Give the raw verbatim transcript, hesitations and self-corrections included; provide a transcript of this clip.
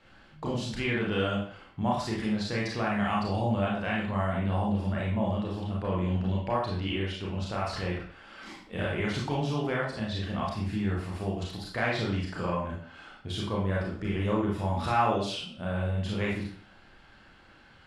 concentreerde de macht zich in een steeds kleiner aantal handen en uiteindelijk maar in de handen van één man. En dat was Napoleon Bonaparte, die eerst door een staatsgreep uh, eerste consul werd en zich in achttien vier vervolgens tot keizer liet kronen. Dus toen kwam je uit een periode van chaos. Uh, zo